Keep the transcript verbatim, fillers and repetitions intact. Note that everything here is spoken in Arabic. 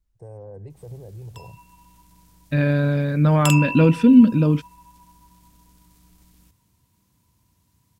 انت ليك في افلام قديمه طبعا. آه نوعا ما، لو الفيلم لو